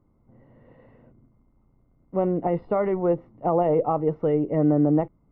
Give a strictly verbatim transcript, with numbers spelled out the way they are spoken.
when I started with L A, obviously, and then the next